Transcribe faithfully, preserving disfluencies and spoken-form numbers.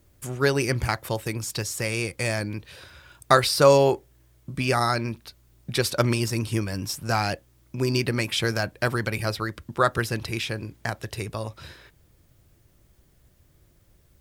really impactful things to say and are so beyond just amazing humans that we need to make sure that everybody has re- representation at the table.